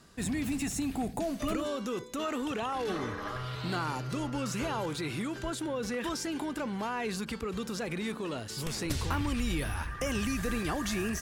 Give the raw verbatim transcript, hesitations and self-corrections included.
dois mil e vinte e cinco com Produtor Rural. Na Adubos Real de Rio Posmoser, você encontra mais do que produtos agrícolas. Você encontra... A Mania é líder em audiência.